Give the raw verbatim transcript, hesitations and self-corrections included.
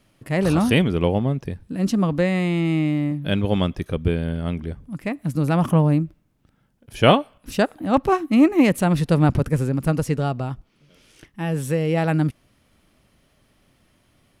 כאלה, לא? פרחים, זה לא רומנטי. אין שם הרבה... אין רומנטיקה באנגליה. אוקיי, אז נו, אז למה אנחנו לא רואים? אפשר? אפשר? אירופה, הנה, יצא משהו טוב מהפודקאסט הזה, מצאנו את הסדרה הבאה. אז יאללה, נמשיך.